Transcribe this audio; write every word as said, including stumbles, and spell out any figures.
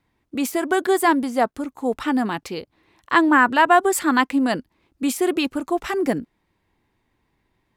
बिसोरबो गोजाम बिजाबफोरखौ फानो माथो! आं माब्लाबाबो सानाखैमोन बिसोर बेफोरखौ फानगोन!